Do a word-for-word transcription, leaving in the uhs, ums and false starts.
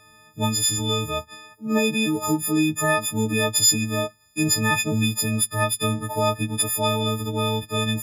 Once this is all over, maybe or hopefully perhaps we'll be able to see that international meetings perhaps don't require people to fly all over the world, but